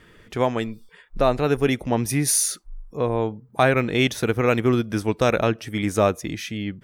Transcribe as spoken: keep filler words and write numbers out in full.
ceva mai... Da, într-adevăr, cum am zis, uh, Iron Age se referă la nivelul de dezvoltare al civilizației și